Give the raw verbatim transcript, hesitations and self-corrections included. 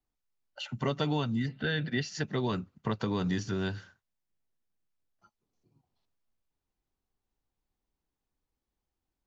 Acho que o protagonista ele deixa de ser progon- protagonista, né?